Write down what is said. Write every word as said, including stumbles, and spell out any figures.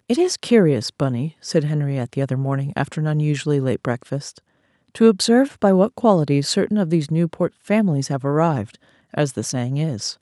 "It is curious, Bunny," said Henriette the other morning after an unusually late breakfast, "to observe by what qualities certain of these Newport families have arrived, as the saying is.